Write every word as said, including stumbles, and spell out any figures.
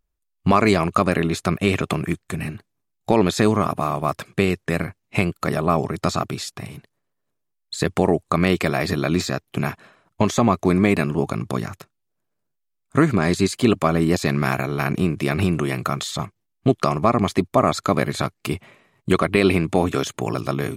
Maria on kaverilistan ehdoton ykkönen. Kolme seuraavaa ovat Peter, Henkka ja Lauri tasapistein. Se porukka meikäläisellä lisättynä on sama kuin meidän luokan pojat. Ryhmä ei siis kilpaile jäsenmäärällään Intian hindujen kanssa, mutta on varmasti paras kaverisakki, joka Delhin pohjoispuolelta löytyy.